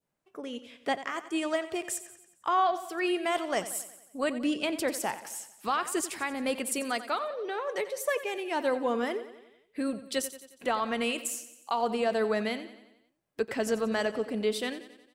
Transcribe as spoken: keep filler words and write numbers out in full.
that at the Olympics, all three medalists would be intersex. Vox is trying to make it seem like, oh no, they're just like any other woman who just dominates all the other women because of a medical condition.